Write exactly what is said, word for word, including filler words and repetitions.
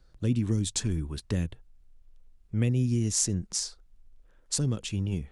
Lady Rose, too, was dead. Many years since. So much he knew.